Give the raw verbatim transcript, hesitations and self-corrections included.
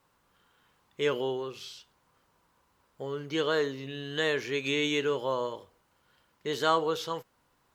et rose. On dirait une neige égayée d'aurore. Les arbres s'enflaient.